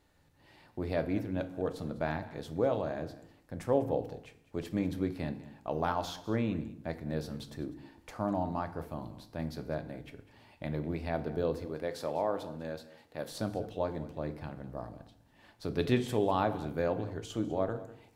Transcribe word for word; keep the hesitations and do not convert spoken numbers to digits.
We have Ethernet ports on the back as well as control voltage, which means we can allow screen mechanisms to turn on microphones, things of that nature. And we have the ability with X L Rs on this to have simple plug-and-play kind of environments. So the Digital Live is available here at Sweetwater.